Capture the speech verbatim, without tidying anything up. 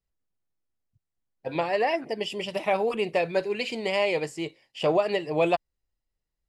طب ما لا، انت مش مش هتحرقهولي، انت ما تقوليش النهايه بس. شوقني ال- ولا